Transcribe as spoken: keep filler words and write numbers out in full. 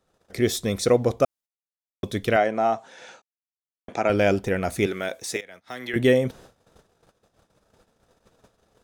kryssningsrobotar mot Ukraina, parallell till den här filmserien Hunger Games.